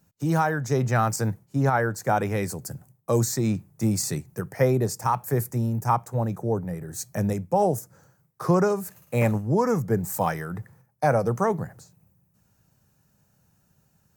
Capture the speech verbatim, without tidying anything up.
He hired Jay Johnson. He hired Scotty Hazelton. O C, D C. They're paid as top fifteen, top twenty coordinators, and they both could have and would have been fired at other programs.